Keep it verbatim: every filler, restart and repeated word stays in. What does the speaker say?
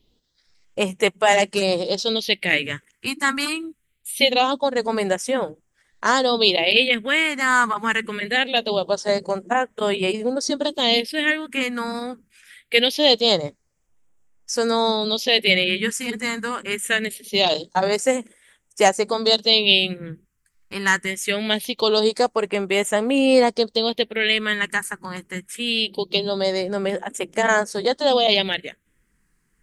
este, para que eso no se caiga. Y también se trabaja con recomendación. Ah, no, mira, ella es buena, vamos a recomendarla, te voy a pasar el contacto. Y ahí uno siempre está, eso es algo que no, que no se detiene. Eso no, no se detiene. Y ellos siguen teniendo esas necesidades. A veces ya se convierten en, en la atención más psicológica porque empiezan, mira, que tengo este problema en la casa con este chico, que no me de- no me hace caso, ya te la voy a llamar ya.